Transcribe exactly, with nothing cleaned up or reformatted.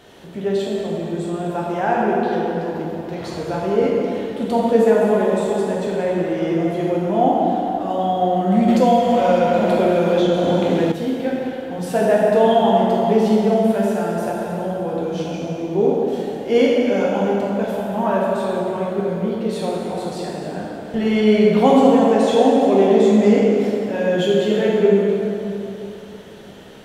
Populations qui ont des besoins variables, qui habitent dans des contextes variés, tout en préservant les ressources naturelles et l'environnement, en luttant euh, contre le réchauffement climatique, en s'adaptant, en étant résilient face à un certain nombre de changements globaux et euh, en étant performant à la fois sur le plan économique et sur le plan social. Les grandes orientations, pour les résumer, euh, je dirais que